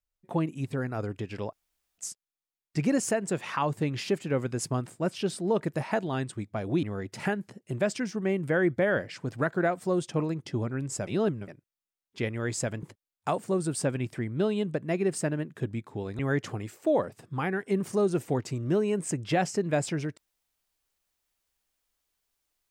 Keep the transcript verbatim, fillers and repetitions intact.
Bitcoin, Ether, and other digital assets. To get a sense of how things shifted over this month, let's just look at the headlines week by week. January tenth, investors remained very bearish, with record outflows totaling two hundred seventy million. January seventh, outflows of seventy-three million, but negative sentiment could be cooling. January twenty-fourth, minor inflows of fourteen million suggest investors are